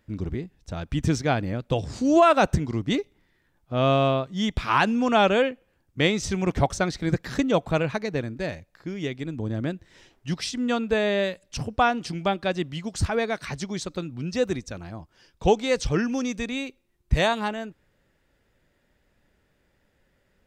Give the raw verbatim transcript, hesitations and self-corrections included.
그룹이 자 비틀스가 아니에요. 또 후와 같은 그룹이 어, 이 반문화를 메인스트림으로 격상시키는 데 큰 역할을 하게 되는데 그 얘기는 뭐냐면 육십 년대 초반 중반까지 미국 사회가 가지고 있었던 문제들 있잖아요. 거기에 젊은이들이 대항하는